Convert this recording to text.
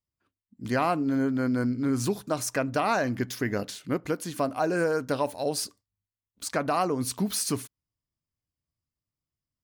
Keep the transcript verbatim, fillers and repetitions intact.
ja, eine, eine, eine Sucht nach Skandalen getriggert. Ne? Plötzlich waren alle darauf aus, Skandale und Scoops zu